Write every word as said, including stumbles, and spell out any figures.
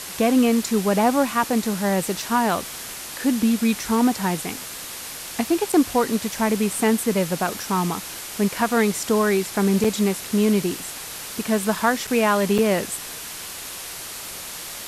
getting into whatever happened to her as a child could be re-traumatizing. I think it's important to try to be sensitive about trauma when covering stories from Indigenous communities, because the harsh reality is,